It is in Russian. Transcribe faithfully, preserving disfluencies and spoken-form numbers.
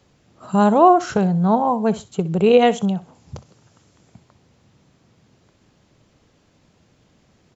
хорошие новости брежнев